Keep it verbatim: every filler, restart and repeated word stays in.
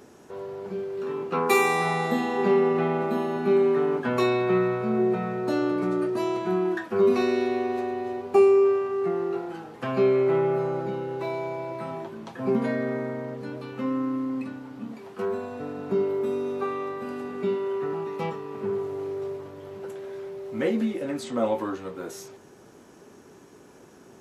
Maybe an instrumental version of this.